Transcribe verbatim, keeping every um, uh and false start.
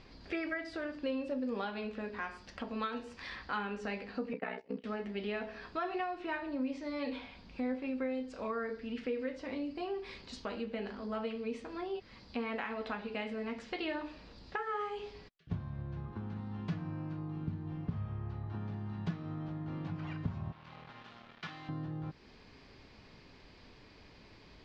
favorite sort of things I've been loving for the past couple months. Um, so I hope you guys enjoyed the video. Let me know if you have any recent hair favorites or beauty favorites or anything, just what you've been loving recently. And I will talk to you guys in the next video. Bye!